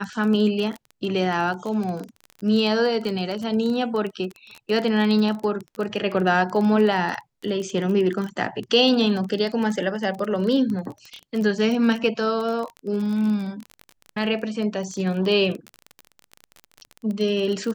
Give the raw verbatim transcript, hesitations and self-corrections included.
familia y le daba como miedo de tener a esa niña porque iba a tener una niña por, porque recordaba cómo la le hicieron vivir cuando estaba pequeña y no quería como hacerla pasar por lo mismo. Entonces es más que todo un- una representación de del